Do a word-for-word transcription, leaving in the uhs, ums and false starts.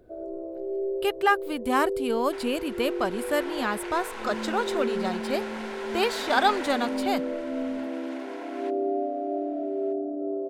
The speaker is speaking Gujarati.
કેટલાક વિદ્યાર્થીઓ જે રીતે પરિસરની આસપાસ કચરો છોડી જાય છે, તે શરમજનક છે.